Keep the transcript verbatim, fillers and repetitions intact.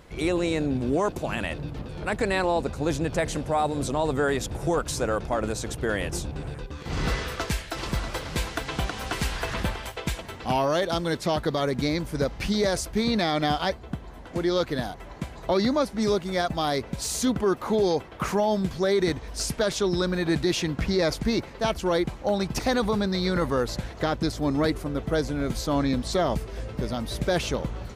alien war planet. And I couldn't handle all the collision detection problems and all the various quirks that are a part of this experience. All right, I'm going to talk about a game for the P S P now. Now, I, what are you looking at? Oh, you must be looking at my super cool chrome-plated special limited edition P S P. That's right, only ten of them in the universe. Got this one right from the president of Sony himself, because I'm special.